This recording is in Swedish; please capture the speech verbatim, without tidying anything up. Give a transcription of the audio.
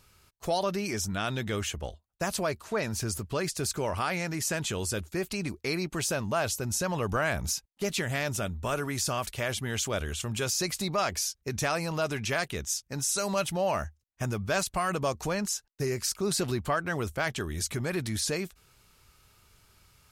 Quality is non-negotiable. That's why Quince is the place to score high-end essentials at fifty to eighty percent less than similar brands. Get your hands on buttery soft cashmere sweaters from just sixty bucks, Italian leather jackets, and so much more. And the best part about Quince, they exclusively partner with factories committed to safe,